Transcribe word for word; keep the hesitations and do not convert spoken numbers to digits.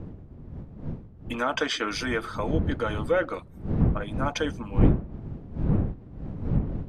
Inaczej się żyje w chałupie gajowego, a inaczej w mój.